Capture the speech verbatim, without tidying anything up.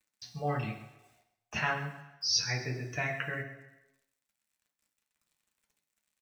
Morning, Tan sighted the tanker